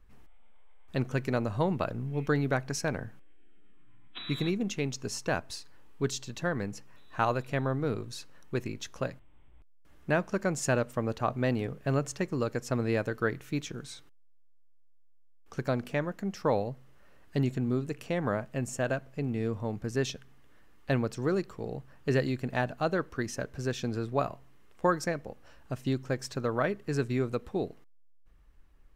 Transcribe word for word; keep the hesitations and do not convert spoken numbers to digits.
And clicking on the Home button will bring you back to center. You can even change the steps, which determines how the camera moves with each click. Now click on Setup from the top menu, and let's take a look at some of the other great features. Click on Camera Control, and you can move the camera and set up a new home position. And what's really cool is that you can add other preset positions as well. For example, a few clicks to the right is a view of the pool.